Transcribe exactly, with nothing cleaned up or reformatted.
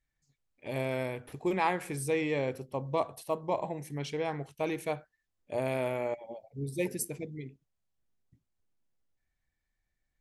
آه، تكون عارف ازاي تطبق تطبقهم في مشاريع مختلفة، آه، وازاي تستفاد منهم.